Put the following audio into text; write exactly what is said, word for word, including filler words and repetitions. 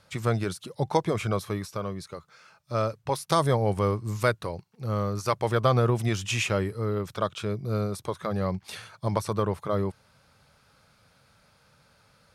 ci węgierski, okopią się na swoich stanowiskach, postawią owe weto, zapowiadane również dzisiaj w trakcie spotkania ambasadorów krajów